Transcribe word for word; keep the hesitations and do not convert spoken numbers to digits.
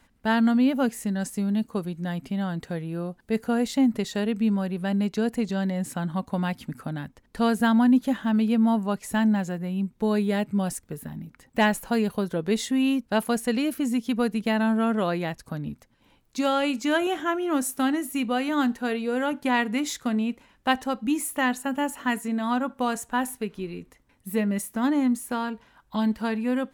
برنامه واکسیناسیون کووید نوزده آنتاریو به کاهش انتشار بیماری و نجات جان انسان‌ها کمک می‌کند. تا زمانی که همه ما واکسن نزده‌ایم باید ماسک بزنید. دست‌های خود را بشویید و فاصله فیزیکی با دیگران را رعایت کنید. جای جای همین استان زیبای آنتاریو را گردش کنید و تا بیست درصد از هزینه‌ها را بازپس بگیرید. زمستان امسال آنتاریو را